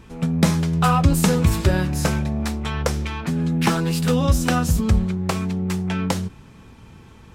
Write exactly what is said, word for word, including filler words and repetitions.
Abends ins Bett, kann nicht loslassen.